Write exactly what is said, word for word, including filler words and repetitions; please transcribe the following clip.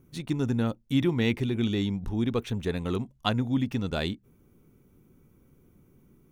ജിക്കുന്നതിന് ഇരുമേഖലകളിലെയും ഭൂരിപക്ഷം ജനങ്ങളും അനുകൂലിക്കുന്നതായി